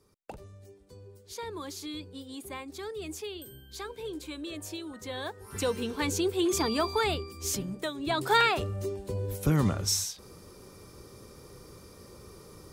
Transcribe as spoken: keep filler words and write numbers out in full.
膳魔师一一三周年庆，商品全面七五折，旧瓶换新瓶享优惠，行动要快 ！Thermos。